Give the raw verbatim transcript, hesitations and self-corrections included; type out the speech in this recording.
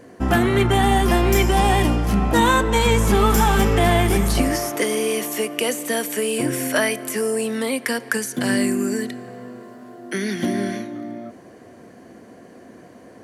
Love me better, love me better, love me so hard that it's you stay. If it gets tough for you, fight till we make up, cause I would. Mm-hmm.